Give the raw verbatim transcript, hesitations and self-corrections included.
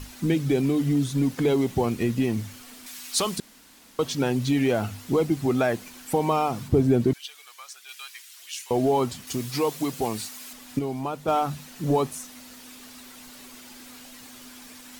make dem no use nuclear weapon again. Something touch Nigeria where people like former President Olusegun Obasanjo don dey push for world to drop weapons no matter what